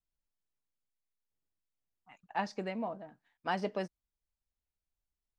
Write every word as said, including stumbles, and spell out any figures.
Acho que demora. Mas depois